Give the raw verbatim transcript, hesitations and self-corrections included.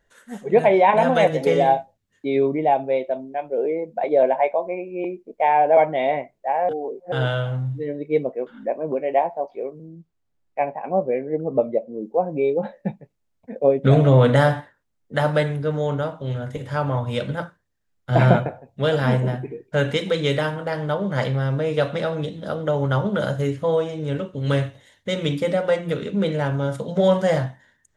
Hồi trước hay đá lắm Nhà á mình em, thì tại vì chơi. là chiều đi làm về tầm năm rưỡi bảy giờ là hay có cái cái, cái ca đá banh nè, đá À, nên kia mà kiểu đã mấy bữa nay đá sau kiểu căng thẳng quá, vậy nó bầm dập người quá ghê quá. Ôi đúng trời. rồi, đa đa bên cái môn đó cũng là thể thao mạo hiểm đó. À, với lại là thời tiết bây giờ đang đang nóng này mà mới gặp mấy ông những ông đầu nóng nữa thì thôi nhiều lúc cũng mệt, nên mình chơi đá bên chủ yếu mình làm à, thủ môn thôi à.